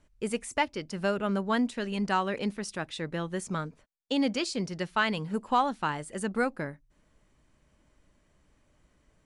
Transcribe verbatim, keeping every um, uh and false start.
is expected to vote on the one trillion dollar infrastructure bill this month, in addition to defining who qualifies as a broker.